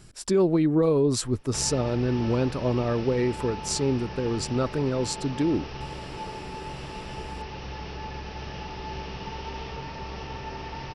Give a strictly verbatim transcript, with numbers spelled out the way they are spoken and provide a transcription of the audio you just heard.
Still we rose with the sun and went on our way, for it seemed that there was nothing else to do.